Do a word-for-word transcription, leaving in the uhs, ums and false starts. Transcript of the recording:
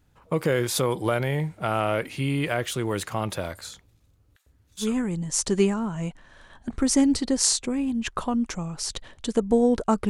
Okay, so Lenny, uh, he actually wears contacts. Weariness to the eye, and presented a strange contrast to the bald, ugly